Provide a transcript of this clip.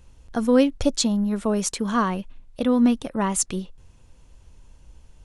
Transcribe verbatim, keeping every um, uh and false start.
Avoid pitching your voice too high, it will make it raspy.